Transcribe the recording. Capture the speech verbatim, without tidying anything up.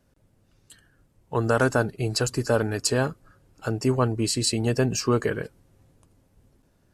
Ondarretan Intxaustitaren etxea, Antiguan bizi zineten zuek ere.